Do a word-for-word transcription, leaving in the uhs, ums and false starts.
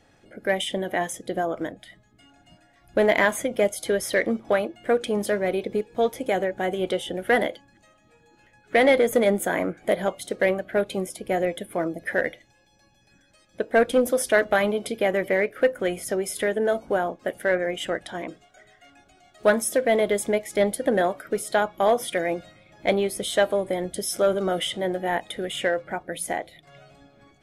Progression of acid development. When the acid gets to a certain point, proteins are ready to be pulled together by the addition of rennet. Rennet is an enzyme that helps to bring the proteins together to form the curd. The proteins will start binding together very quickly, so we stir the milk well, but for a very short time. Once the rennet is mixed into the milk, we stop all stirring and use the shovel then to slow the motion in the vat to assure a proper set.